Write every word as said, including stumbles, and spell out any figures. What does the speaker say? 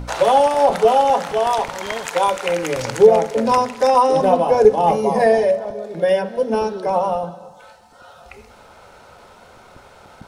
वाह वाह वाह, क्या कहेंगे। वो अपना काम करती है, मैं अपना काम।